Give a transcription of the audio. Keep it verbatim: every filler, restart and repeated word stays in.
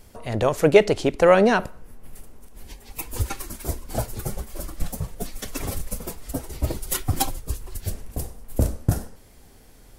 And don't forget to keep throwing up.